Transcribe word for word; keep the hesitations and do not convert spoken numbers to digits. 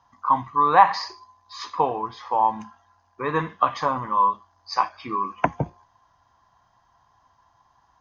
Complex spores form within a terminal saccule.